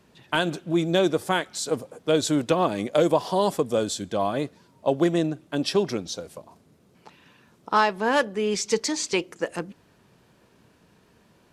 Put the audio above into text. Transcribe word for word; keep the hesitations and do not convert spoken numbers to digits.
And we know the facts of those who are dying. Over half of those who die are women and children so far. I've heard the statistic that